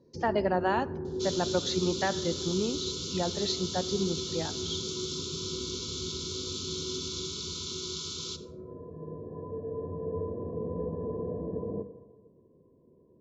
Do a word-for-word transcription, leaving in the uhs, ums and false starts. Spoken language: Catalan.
Està degradat per la proximitat de Tunis i altres ciutats industrials.